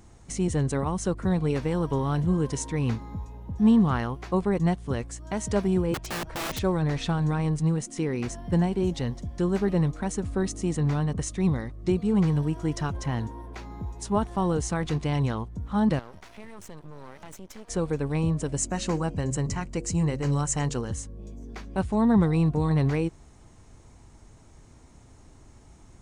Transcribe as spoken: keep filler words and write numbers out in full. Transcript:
seasons are also currently available on Hulu to stream. Meanwhile, over at Netflix, S W A T showrunner Sean Ryan's newest series, The Night Agent, delivered an impressive first season run at the streamer, debuting in the weekly top ten. SWAT follows Sergeant Daniel Hondo Harrelson Moore as he takes over the reins of the Special Weapons and Tactics Unit in Los Angeles. A former Marine born and raised